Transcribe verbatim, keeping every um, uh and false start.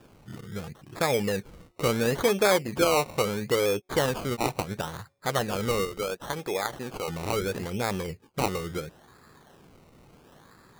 这样子。像我们可能现在比较红的像是黄达，他版本有一个川朵拉新手嘛，然后有个什么娜美大楼人。